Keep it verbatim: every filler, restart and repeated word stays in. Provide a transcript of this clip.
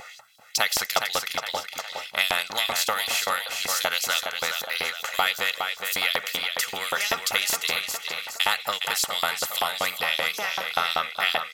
text a couple of people, and long story short, he set us up with a private V I P tour and tasting at Opus One the following day um, at